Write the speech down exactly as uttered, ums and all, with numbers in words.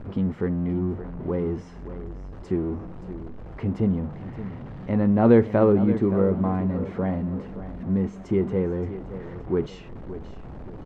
looking for new ways to continue. And another fellow YouTuber of mine and friend, Miss Tia Taylor, which